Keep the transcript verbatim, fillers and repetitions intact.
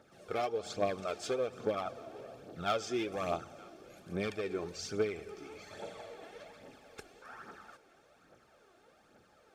pravoslavna crkva naziva nedeljom svetih.